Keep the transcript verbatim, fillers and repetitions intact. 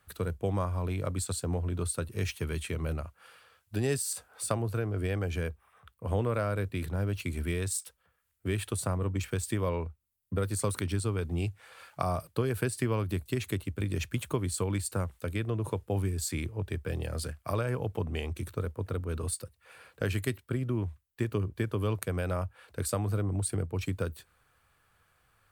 ktoré pomáhali, aby sa sem mohli dostať ešte väčšie mená. Dnes samozrejme vieme, že honoráre tých najväčších hviezd, vieš, to sám robíš festival Bratislavské jazzové dni a to je festival, kde tiež, keď ti príde špičkový solista, tak jednoducho povie si o tie peniaze, ale aj o podmienky, ktoré potrebuje dostať. Takže keď prídu tieto, tieto veľké mená, tak samozrejme musíme počítať